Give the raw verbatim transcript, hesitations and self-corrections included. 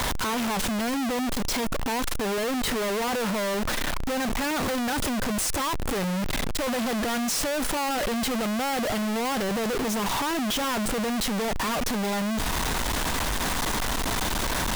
I have known them to take off the road to a waterhole, when apparently nothing could stop them, till they had gone so far into the mud and water that it was a hard job for them to get out again.